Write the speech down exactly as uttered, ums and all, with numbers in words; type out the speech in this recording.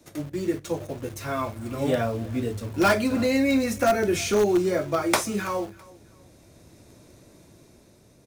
will be the talk of the town, you know? Yeah, will be the talk. Like, even they didn't even started the show yet, but you see how